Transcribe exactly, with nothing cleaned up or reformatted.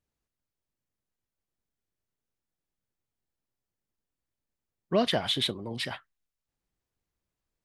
？Roger 是什么东西啊？